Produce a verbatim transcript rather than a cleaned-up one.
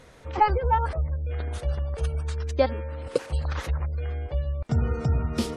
Chân